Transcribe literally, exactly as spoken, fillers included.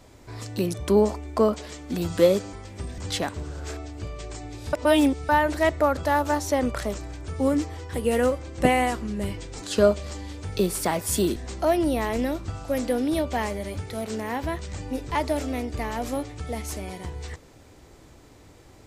il turco Libeccia. Mio padre portava sempre un regalo per me. Ciò è sì. Ogni anno, quando mio padre tornava, mi addormentavo la sera.